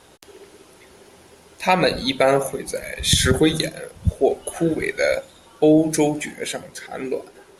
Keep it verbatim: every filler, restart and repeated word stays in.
它们一般会在石灰岩或枯萎的欧洲蕨上产卵。